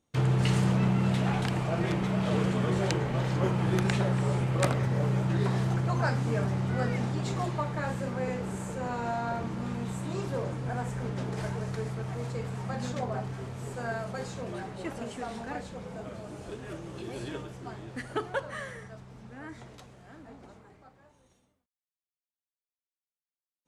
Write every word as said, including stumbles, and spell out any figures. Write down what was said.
Кто как делает? Вот яичко показывает с, снизу раскрытым, то есть вот получается с большого, с большого. Сейчас еще большого.